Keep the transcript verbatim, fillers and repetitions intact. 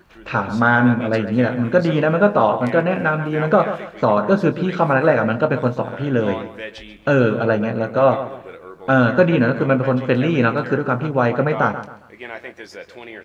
ถามมันอะไรอย่างนี้แหละมันก็ดีนะมันก็ตอบมันก็แนะนำดีมันก็สอนก็คือพี่เข้ามาแรกๆมันก็เป็นคนสอนพี่เลยเอออะไรเงี้ยแล้วก็เออก็ดีนะก็คือมันเป็นคนเฟรนลี่เนาะก็คือด้วยความที่วัยก็ไม่ต่าง